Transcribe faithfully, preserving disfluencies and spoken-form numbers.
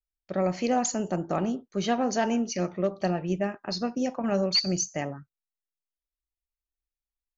Però la fira de Sant Antoni pujava els ànims i el glop de la vida es bevia com la dolça mistela.